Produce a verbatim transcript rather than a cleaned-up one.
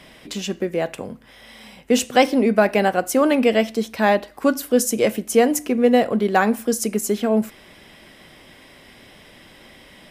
Ethische Bewertung. Wir sprechen über Generationengerechtigkeit, kurzfristige Effizienzgewinne und die langfristige Sicherung